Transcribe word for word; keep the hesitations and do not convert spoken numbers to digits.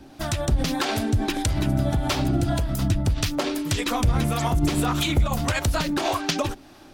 Wir kommen langsam auf die Sache. Ich glaub, Rap sei tot, doch